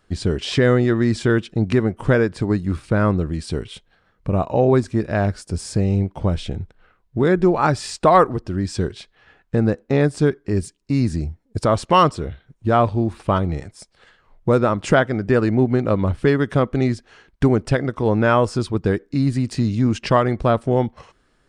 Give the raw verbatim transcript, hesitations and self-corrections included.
research, sharing your research, and giving credit to where you found the research. But I always get asked the same question. Where do I start with the research? And the answer is easy. It's our sponsor, Yahoo Finance. Whether I'm tracking the daily movement of my favorite companies, doing technical analysis with their easy-to-use charting platform,